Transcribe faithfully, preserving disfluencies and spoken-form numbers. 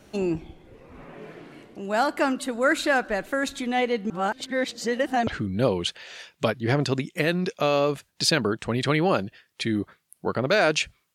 Welcome to worship at First United Church. Who knows? But you have until the end of December twenty twenty-one to work on the badge